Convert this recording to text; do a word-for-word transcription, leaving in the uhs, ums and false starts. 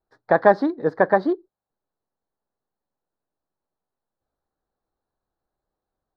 ¿Kakashi? ¿Es Kakashi?